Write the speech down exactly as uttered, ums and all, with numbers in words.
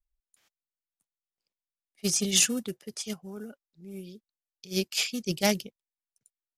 Puis il joue de petits rôles muets et écrit des gags.